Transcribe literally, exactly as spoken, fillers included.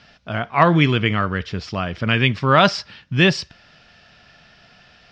Uh, are we living our richest life? And I think for us, this